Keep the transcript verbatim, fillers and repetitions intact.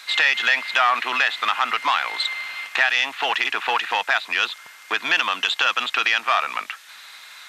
Stage length down to less than one hundred miles, carrying forty to forty-four passengers with minimum disturbance to the environment.